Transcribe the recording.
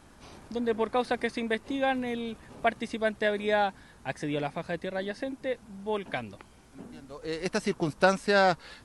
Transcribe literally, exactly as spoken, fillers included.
donde por causas que se investigan el participante habría accedido a la faja de tierra adyacente volcando. Entiendo. ¿Esta circunstancia